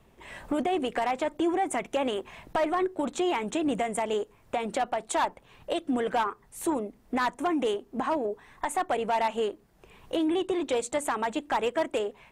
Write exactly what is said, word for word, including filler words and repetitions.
हृदयविकाराच्या तीव्र झटक्याने पैलवान कुडचे यांचे निधन झाले। त्यांच्या पश्चात एक मुलगा, सून, नातवंडे, भाऊ असा परिवार आहे। इंगळीतील ज्येष्ठ सामाजिक कार्यकर्ते